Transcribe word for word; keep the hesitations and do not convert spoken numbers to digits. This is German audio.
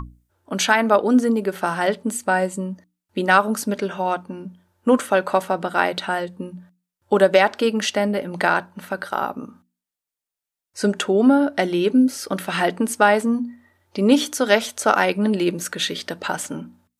Und scheinbar unsinnige Verhaltensweisen wie Nahrungsmittel horten, Notfallkoffer bereithalten oder Wertgegenstände im Garten vergraben. Symptome, Erlebens- und Verhaltensweisen, die nicht so recht zur eigenen Lebensgeschichte passen